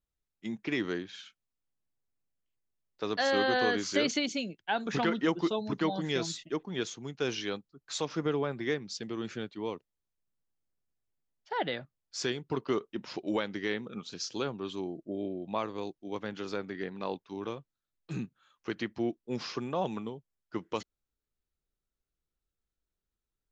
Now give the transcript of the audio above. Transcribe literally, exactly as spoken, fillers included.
incríveis. Estás a perceber o que eu estou a Uh, sim, dizer? sim, sim. Ambos são Porque eu, eu muito, co- são muito porque eu bons filmes, conheço, sim. eu conheço muita gente que só foi ver o Endgame sem ver o Infinity War. Sério? Sim, porque e, pô, o Endgame, eu não sei se lembras, o, o Marvel, o Avengers Endgame na altura foi tipo um fenómeno que